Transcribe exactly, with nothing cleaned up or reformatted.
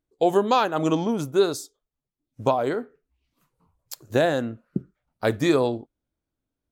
over mine, I'm going to lose this buyer. Then I deal